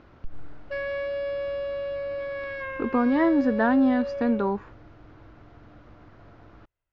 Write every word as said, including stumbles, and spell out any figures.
выполняем задание в standoff.